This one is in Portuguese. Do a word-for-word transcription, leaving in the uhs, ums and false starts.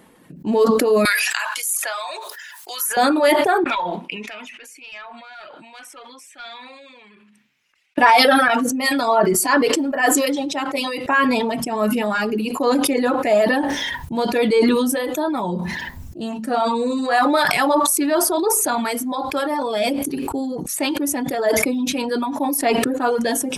motor a pistão usando etanol. Então, tipo assim, é uma, uma solução para aeronaves menores, sabe? Aqui no Brasil a gente já tem o Ipanema, que é um avião agrícola que ele opera, o motor dele usa etanol. Então, é uma, é uma possível solução, mas motor elétrico, cem por cento elétrico, a gente ainda não consegue por causa dessa